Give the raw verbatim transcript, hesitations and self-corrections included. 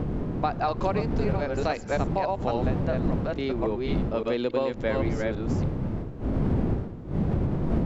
But according to the website, support for phantom property will be available very rarely.